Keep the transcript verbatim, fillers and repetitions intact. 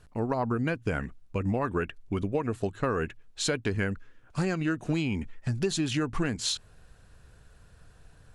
A robber met them, but Margaret, with wonderful courage, said to him, "I am your queen, and this is your prince."